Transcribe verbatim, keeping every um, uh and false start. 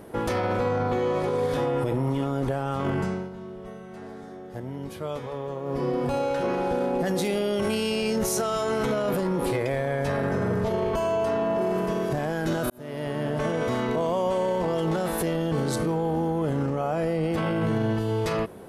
When you're down and trouble and you need some love and care, and nothing, oh, nothing is going right.